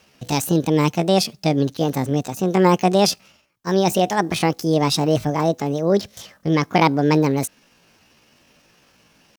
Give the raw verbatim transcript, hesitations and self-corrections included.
méter szintemelkedés, több mint kilencszáz méter szintemelkedés, ami azért alaposan kihívás elé fog állítani úgy, hogy már korábban meg nem lesz